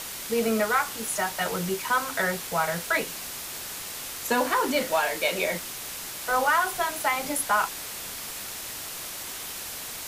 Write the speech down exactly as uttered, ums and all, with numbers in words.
leaving the rocky stuff that would become Earth water-free. So how did water get here? For a while, some scientists thought